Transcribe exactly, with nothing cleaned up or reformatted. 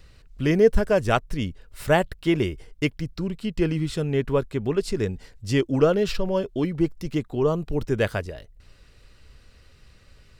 প্লেনে থাকা যাত্রী ফ্র্যাট কেলে একটি তুর্কি টেলিভিশন নেটওয়ার্ককে বলেছিলেন যে, উড়ানের সময় ওই ব্যক্তিকে কোরান পড়তে দেখা যায়।